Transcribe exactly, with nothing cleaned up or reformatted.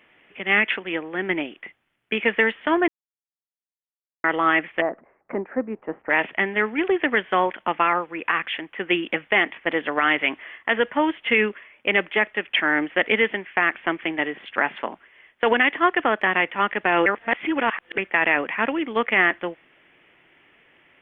we can actually eliminate, because there are so many in our lives that contribute to stress, and they're really the result of our reaction to the event that is arising, as opposed to, in objective terms, that it is in fact something that is stressful. So when I talk about that, I talk about, let's see what I rate that out. How do we look at the